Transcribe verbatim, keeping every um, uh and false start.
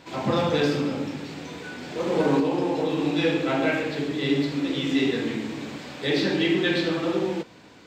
అప్పటిదాకా చేస్తుంటారు. ఒక రెండు రోజులు మూడు ముందే కాంట్రాక్ట్ చెప్పి చేయించుకుంటే ఈజీ అవుతుంది. మీకు టెన్షన్, మీకు టెన్షన్ ఉండదు.